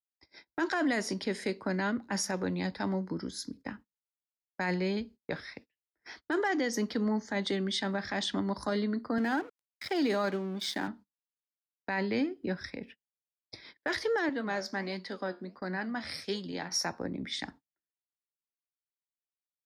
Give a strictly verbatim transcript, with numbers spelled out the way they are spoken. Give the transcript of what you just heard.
من قبل از اینکه فکر کنم عصبانیتمو بروز میدم. بله یا خیر؟ من بعد از اینکه منفجر میشم و خشممو خالی میکنم خیلی آروم میشم. بله یا خیر؟ وقتی مردم از من انتقاد میکنن من خیلی عصبانی میشم.